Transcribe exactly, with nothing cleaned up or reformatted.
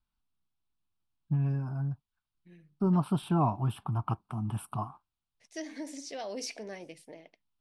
えー、普通の寿司は美味しくなかったんですか？普通の寿司は美味しくないですね。